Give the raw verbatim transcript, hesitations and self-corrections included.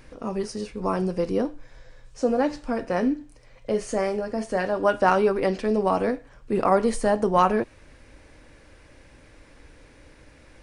Obviously just rewind the video. So the next part then is saying, like I said, at what value are we entering the water? We already said the water